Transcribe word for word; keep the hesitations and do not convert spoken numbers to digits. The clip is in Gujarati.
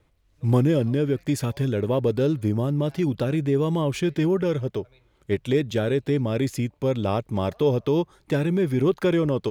મને અન્ય વ્યક્તિ સાથે લડવા બદલ વિમાનમાંથી ઉતારી દેવામાં આવશે તેવો ડર હતો, એટલે જ જ્યારે તે મારી સીટ પર લાત મારતો હતો ત્યારે મેં વિરોધ કર્યો નહોતો.